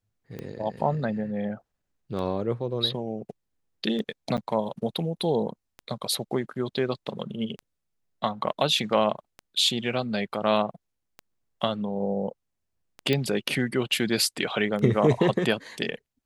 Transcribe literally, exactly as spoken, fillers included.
へわかんないんだよね。え、なるほどね。そう。で、なんか、もともと、なんかそこ行く予定だったのに、なんかアジが仕入れらんないから、あの、現在休業中ですっていう張り紙が貼ってあって、